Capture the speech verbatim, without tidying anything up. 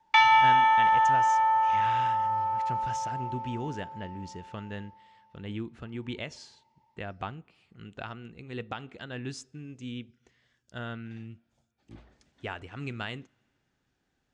Ähm, eine etwas, ja, ich möchte schon fast sagen, dubiose Analyse von, den, von, der U, von U B S, der Bank. Und da haben irgendwelche Bankanalysten, die, ähm, ja, die haben gemeint,